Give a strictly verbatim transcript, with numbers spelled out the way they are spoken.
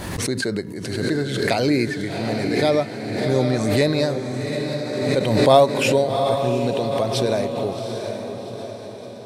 Της επίθεσης, καλή η συγκεκριμένη δεκάδα, με ομοιογένεια με τον ΠΑΟΚ στο παιχνίδι με τον Πανσεραϊκό.